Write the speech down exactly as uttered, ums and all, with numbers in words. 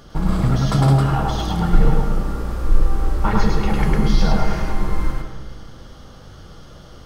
In a small house on the hill, Isaac kept to himself.